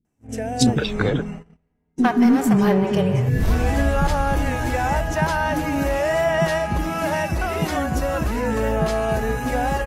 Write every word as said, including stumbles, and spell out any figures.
आप है ना संभालने के लिए।